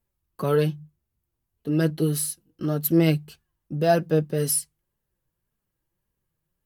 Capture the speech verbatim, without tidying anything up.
curry, tomatoes, nutmeg, bell peppers,